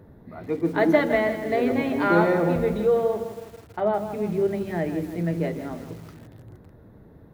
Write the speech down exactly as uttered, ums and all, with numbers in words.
अच्छा मैं नहीं नहीं आपकी वीडियो अब आपकी वीडियो नहीं आ रही है, इसलिए मैं कह रही हूँ आपको।